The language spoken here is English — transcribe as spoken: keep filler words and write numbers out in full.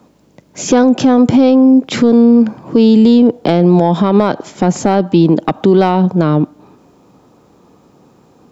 Seah Kian Peng, Choo Hwee Lim and Muhamad Faisal bin Abdul Manap